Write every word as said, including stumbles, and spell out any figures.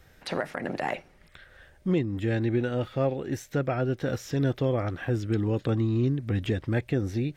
to referendum day. من جانب آخر استبعدت السيناتور عن حزب الوطنيين بريجيت ماكنزي